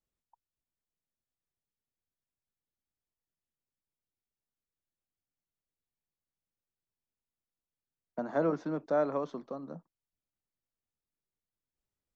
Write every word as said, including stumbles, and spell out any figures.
كان حلو الفيلم بتاع الهوى سلطان ده.